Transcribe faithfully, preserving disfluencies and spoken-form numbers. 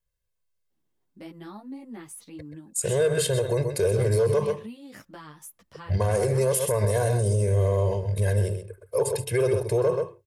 به نام نسرین نوش. ثانيا يا باشا، أنا كنت علم رياضة، المريخ بست مع إني أصلا يعني آه، يعني أختي الكبيرة دكتورة،